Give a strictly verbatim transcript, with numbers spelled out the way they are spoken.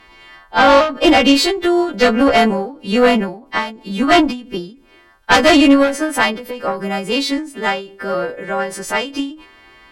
Uh, in addition to W M O, U N O and U N D P, other universal scientific organizations like uh, Royal Society,